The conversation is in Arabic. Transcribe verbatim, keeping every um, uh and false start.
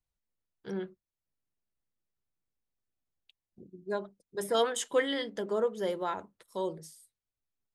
امم. بالظبط، بس هو مش كل التجارب زي بعض خالص.